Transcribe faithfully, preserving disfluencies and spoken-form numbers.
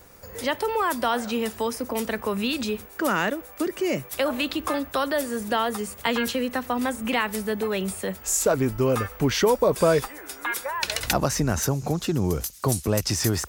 Já tomou a dose de reforço contra a Covid? Claro, por quê? Eu vi que com todas as doses, a gente evita formas graves da doença. Sabidona, puxou o papai. A vacinação continua. Complete seu esquema.